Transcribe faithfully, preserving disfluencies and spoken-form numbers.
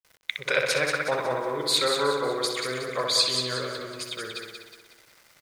The attack on our root server overstring our senior administrator.